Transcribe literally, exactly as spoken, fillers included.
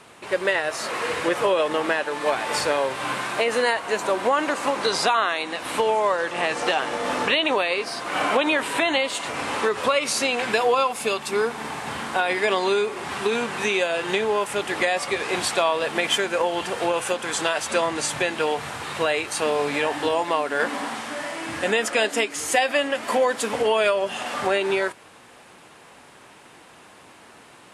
a mess with oil no matter what. So isn't that just a wonderful design that Ford has done? But anyways, when you're finished replacing the oil filter, uh, you're going to lube, lube the uh, new oil filter gasket, install it, make sure the old oil filter is not still on the spindle plate so you don't blow a motor. And then it's going to take seven quarts of oil when you're